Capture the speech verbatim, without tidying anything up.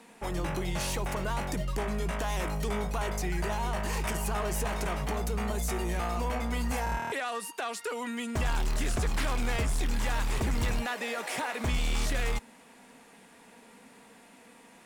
Понял бы еще фанаты, помню, да я думаю потерял. Казалось, отработан материал. Но у меня, я устал, что у меня есть огромная семья, и мне надо ее кормить.